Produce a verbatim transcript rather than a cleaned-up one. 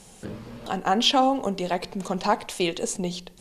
An Anschauung und direktem Kontakt fehlt es nicht.